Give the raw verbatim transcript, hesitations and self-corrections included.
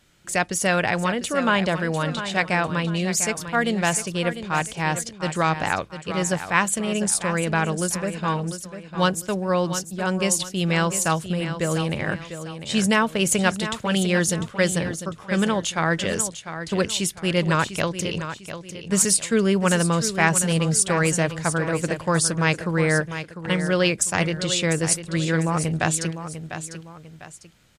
Next episode, I wanted to remind everyone to check out my new six-part investigative podcast, The Dropout. It is a fascinating story about Elizabeth Holmes, once the world's youngest female self-made billionaire. She's now facing up to twenty years in prison for criminal charges, to which she's pleaded not guilty. This is truly one of the most fascinating stories I've covered over the course of my career, and I'm really excited to share this three-year-long investigation.